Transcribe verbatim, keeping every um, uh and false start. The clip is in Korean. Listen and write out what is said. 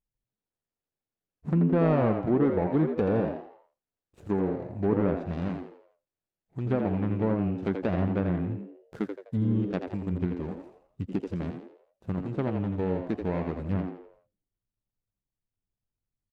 혼자 뭐를 먹을 때 주로 뭐를 하시나요? 혼자 먹는 건 절대 안 한다는 극이 같은 분들도 있겠지만 저는 혼자 먹는 거 꽤 좋아하거든요.